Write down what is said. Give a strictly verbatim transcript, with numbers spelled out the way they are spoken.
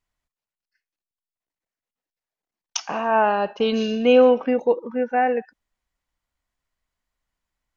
Ah, t'es une néo-rurale.